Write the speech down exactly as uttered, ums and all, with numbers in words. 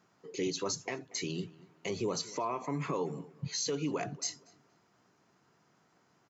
The place was empty, and he was far from home, so he wept.